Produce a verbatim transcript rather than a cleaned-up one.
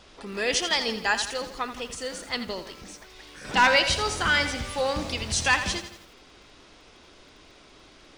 commercial and industrial complexes and buildings. Directional signs inform, give instruction.